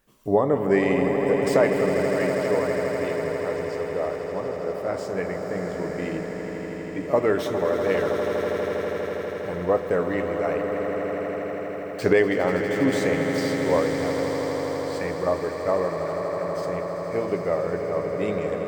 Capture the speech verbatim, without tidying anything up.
One of the, aside from the great joy of being in the presence of God, one of the fascinating things will be the others who are there and what they're really like. Today we honor two saints who are in heaven, Saint Robert Bellarmine and Saint Hildegard of Bingen.